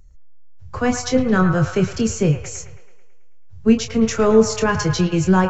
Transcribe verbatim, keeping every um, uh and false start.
Question number fifty-six. Which control strategy is like